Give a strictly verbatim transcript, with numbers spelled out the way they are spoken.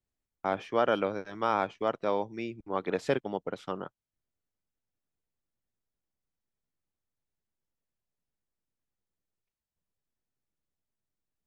a ayudar a los demás, a ayudarte a vos mismo, a crecer como persona.